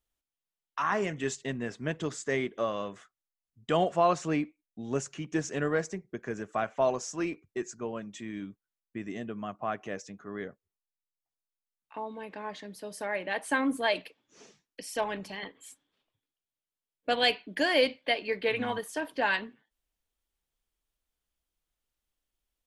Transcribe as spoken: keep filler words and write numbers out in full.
I am just in this mental state of don't fall asleep. Let's keep this interesting, because if I fall asleep, it's going to be the end of my podcasting career. Oh my gosh, I'm so sorry. That sounds like so intense. But like good that you're getting no. all this stuff done.